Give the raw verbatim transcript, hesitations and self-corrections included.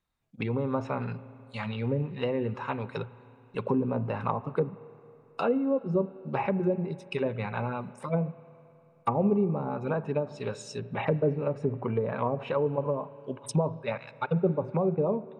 بيومين مثلا، يعني يومين ليالي الامتحان وكده لكل مادة يعني أعتقد. أيوه بالظبط، بحب زنقة الكلاب يعني. أنا فعلا عمري ما زنقت نفسي، بس بحب أزنق نفسي في الكلية يعني. معرفش أول مرة وبصمجت يعني، اتعلمت البصمجة كده أهو.